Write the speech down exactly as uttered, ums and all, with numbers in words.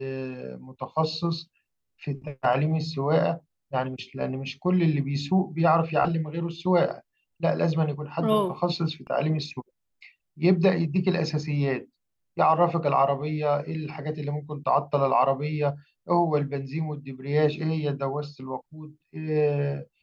متخصص في تعليم السواقة، يعني مش لأن مش كل اللي بيسوق بيعرف يعلم غيره السواقة، لا لازم أن يكون حد اه متخصص في تعليم السواقة. يبدأ يديك الأساسيات، يعرفك العربية إيه الحاجات اللي ممكن تعطل العربية، إيه هو البنزين والدبرياج، إيه هي دواسة الوقود، إيه